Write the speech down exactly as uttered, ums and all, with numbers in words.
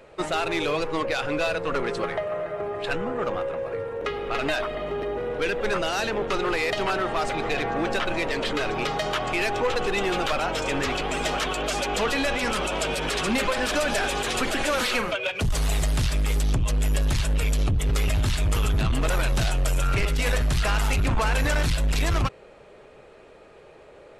സാറിന് ഈ ലോകത്ത് നോക്കി അഹങ്കാരത്തോടെ വിളിച്ചു പറയും. ഷൺമുഖനോട് മാത്രം പറയും. പറഞ്ഞാൽ വെളുപ്പിന് നാല് മുപ്പതിനുള്ള ഏറ്റുമാനൂർ ഫാസ്റ്റിൽ കയറി പൂച്ചത്രിക ജംഗ്ഷനിൽ ഇറങ്ങി കിഴക്കോട്ട് തിരിഞ്ഞു എന്ന് പറ എന്നെനിക്ക് വിളിച്ചു പറയും. തൊട്ടില്ലെന്ന് മുന്നിൽ പോയി നിൽക്കില്ല, പിട്ടുക്ക് വരയ്ക്കും. നമ്പർ വേണ്ട, കെറ്റിയത് കാത്തിക്ക് വരഞ്ഞത്